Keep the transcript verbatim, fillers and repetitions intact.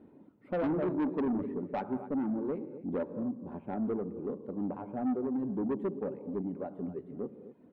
যোগ করে বসছেন। পাকিস্তান আমলে যখন ভাষা আন্দোলন হলো তখন ভাষা আন্দোলনের দু বছর পরে যে নির্বাচন হয়েছিল